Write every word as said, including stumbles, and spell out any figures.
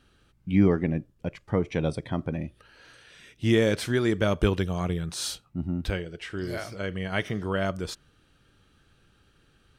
you are going to approach it as a company? Yeah, it's really about building audience, mm-hmm. to tell you the truth. Yeah. I mean, I can grab this